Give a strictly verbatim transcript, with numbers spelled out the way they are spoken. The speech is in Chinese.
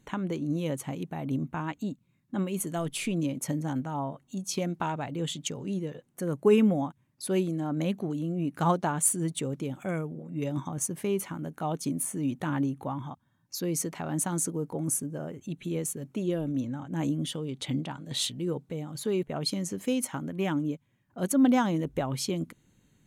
他们的营业额才一百零八亿，那么一直到去年成长到一千八百六十九亿的这个规模，所以呢每股盈余高达 四十九点二五元，是非常的高，仅次于大立光，所以是台湾上市柜公司的 E P S 的第二名，那营收也成长了十六倍，所以表现是非常的亮眼。而这么亮眼的表现